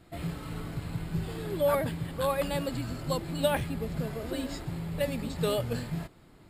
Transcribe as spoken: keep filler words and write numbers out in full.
Lord, Lord, in the name of Jesus, Lord, please Lord, keep us covered. Please, let me be stuck.